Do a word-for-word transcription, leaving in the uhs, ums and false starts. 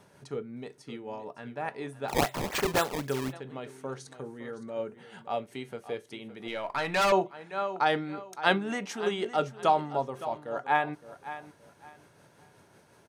to admit to you all, and that is that I accidentally deleted my first career mode um FIFA fifteen video. I know, I know, I'm I'm literally a dumb motherfucker, and